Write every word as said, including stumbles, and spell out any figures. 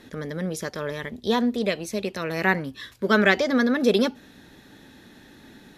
teman-teman bisa toleran. Yang tidak bisa ditoleran nih, bukan berarti teman-teman jadinya